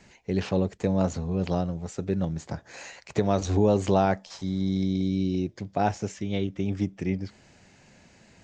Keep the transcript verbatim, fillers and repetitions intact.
Ele falou que tem umas ruas lá, não vou saber nomes, tá? Que tem umas ruas lá que tu passa assim, aí tem vitrines